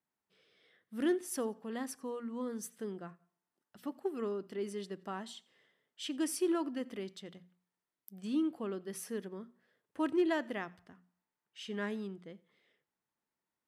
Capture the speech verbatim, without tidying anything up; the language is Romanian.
Vrând să ocolească, o luă în stânga. Făcu vreo treizeci de pași și găsi loc de trecere. Dincolo de sârmă, porni la dreapta și înainte,